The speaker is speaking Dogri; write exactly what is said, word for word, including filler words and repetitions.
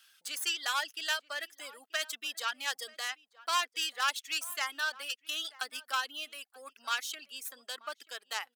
जिसी लाल किला परख दे रूपै च बी जानेआ जंदा ऐ, भारती राश्ट्री सैना दे केईं अधिकारियें दे कोर्ट मार्शल गी संदर्भत करदा ऐ।